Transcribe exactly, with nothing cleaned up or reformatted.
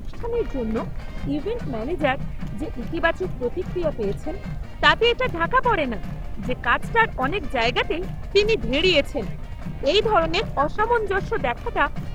অনুষ্ঠানের জন্য event manager যে ইতিবাচক প্রতিক্রিয়া পেয়েছেন তাতে এটা ঢাকা পড়ে না যে কাজটার অনেক জায়গাতেই তিনি ধেড়িয়েছেন। এই ধরনের অসামঞ্জস্য দেখাটা